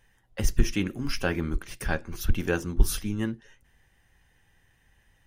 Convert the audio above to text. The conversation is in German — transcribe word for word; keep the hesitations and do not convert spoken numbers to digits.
Es bestehen Umsteigemöglichkeiten zu diversen Buslinien.